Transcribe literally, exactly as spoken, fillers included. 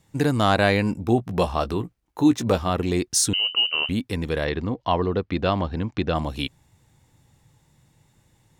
രവീന്ദ്ര നാരായൺ ഭൂപ് ബഹാദൂർ, കൂച്ച് ബെഹാറിലെ സുനിൽ ഗോപി എന്നിവരായിരുന്നു അവളുടെ പിതാമഹനും പിതാമഹിയും.